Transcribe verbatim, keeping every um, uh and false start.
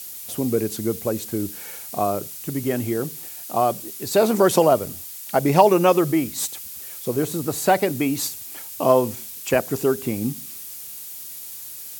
But it's a good place to uh, to begin here. Uh, it says in verse eleven, I beheld another beast. So this is the second beast of chapter thirteen.